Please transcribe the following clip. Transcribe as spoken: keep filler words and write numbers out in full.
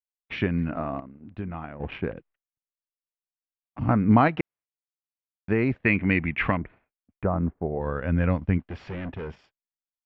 um, denial shit. Um, my guess, they think maybe Trump's done for, and they don't think DeSantis